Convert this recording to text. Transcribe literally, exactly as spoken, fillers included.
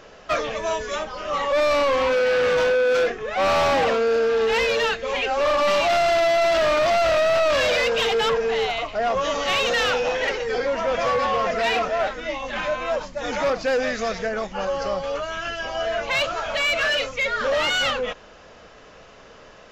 Come on, bro. You're getting off it. Who's got to say these ones getting off, mate?